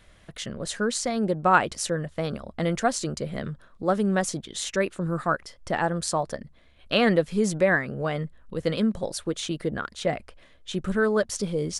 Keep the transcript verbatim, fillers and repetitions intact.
action was her saying goodbye to Sir Nathaniel and entrusting to him loving messages straight from her heart to Adam Salton, and of his bearing when, with an impulse which she could not check, she put her lips to his